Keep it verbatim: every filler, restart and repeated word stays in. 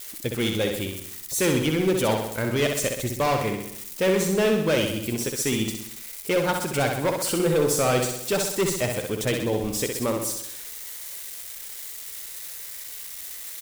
agreed Loki. So we give him the job and we accept his bargain. There is no way he can succeed. He'll have to drag rocks from the hillside. Just this effort would take more than six months.